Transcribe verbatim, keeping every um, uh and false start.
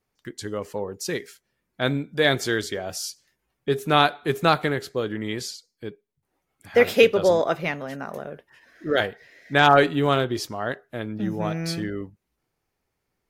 to go forward safe? And the answer is yes. It's not, it's not going to explode your knees. It They're has, capable of handling that load. Right. Now you want to be smart and you mm-hmm. want to